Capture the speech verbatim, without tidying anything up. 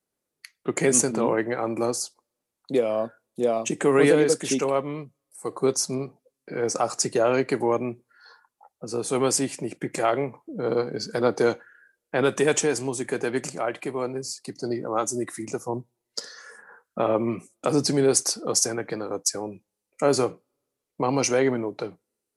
Du kennst mhm. den traurigen Anlass. Ja, ja. Chick Corea ist gestorben Chick. vor kurzem. Er ist achtzig Jahre geworden. Also soll man sich nicht beklagen. Er ist einer der, einer der Jazzmusiker, der wirklich alt geworden ist. Es gibt ja nicht wahnsinnig viel davon. Also zumindest aus seiner Generation. Also, machen wir Schweigeminute.